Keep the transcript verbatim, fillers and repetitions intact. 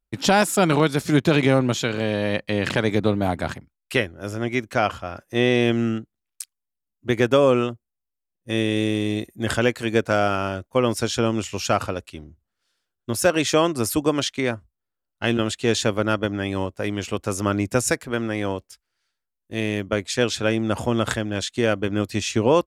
תשע עשרה אני רואה את זה אפילו יותר היגיון מאשר חלק גדול מהאג"חים. כן, אז אני אגיד ככה, בגדול, נחלק רגע את כל הנושא שלנו לשלושה חלקים. נושא ראשון זה סוג המשקיע. האם למשקיע יש הבנה במניות, האם יש לו את הזמן להתעסק במניות, בהקשר של האם נכון לכם להשקיע במניות ישירות,